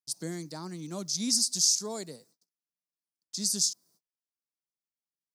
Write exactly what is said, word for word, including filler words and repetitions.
is bearing down on you. No, Jesus destroyed it. Jesus